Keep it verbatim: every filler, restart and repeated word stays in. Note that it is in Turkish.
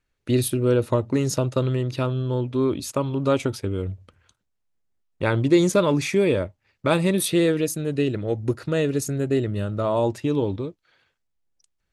Bir sürü böyle farklı insan tanıma imkanının olduğu İstanbul'u daha çok seviyorum. Yani bir de insan alışıyor ya. Ben henüz şey evresinde değilim. O bıkma evresinde değilim yani. Daha altı yıl oldu.